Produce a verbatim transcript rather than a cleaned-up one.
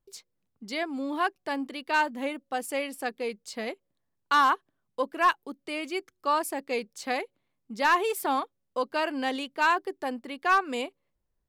जे मुँहक तन्त्रिका धरि पसरि सकैत छै आ ओकरा उत्तेजित कऽ सकैत छै जाहिसँ ओकर नलिकाक तन्त्रिकामे